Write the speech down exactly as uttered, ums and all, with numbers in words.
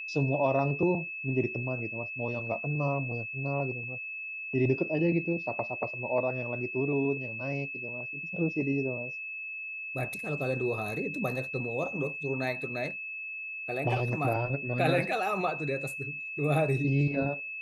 semua orang tuh menjadi teman gitu Mas. Mau yang nggak kenal, mau yang kenal gitu Mas. Jadi deket aja gitu, sapa-sapa sama orang yang lagi turun, yang naik gitu Mas. Itu seru sih di situ Mas. Berarti kalau kalian dua hari itu banyak ketemu orang dong, turun naik turun naik. Kalian kan Banyak lama. banget Kalian Mas. kan lama tuh di atas tuh dua hari. Iya,